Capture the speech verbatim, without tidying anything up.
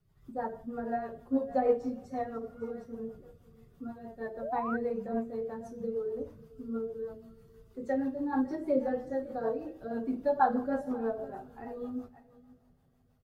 जात मला खूप जायची इच्छा आहे बापू असं मला आता फायनल एकदम सेट असू दे बोलले. मग त्याच्यानंतर आमच्या शेजारच्याच गावी तिथं पादुका सोहळा होता आणि